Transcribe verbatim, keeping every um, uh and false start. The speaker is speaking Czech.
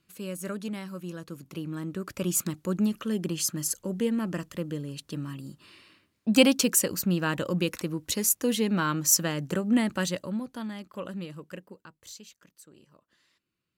Je z rodinného výletu v Dreamlandu, který jsme podnikli, když jsme s oběma bratry byli ještě malí. Dědeček se usmívá do objektivu, přestože mám své drobné paže omotané kolem jeho krku a přiškrcuji ho.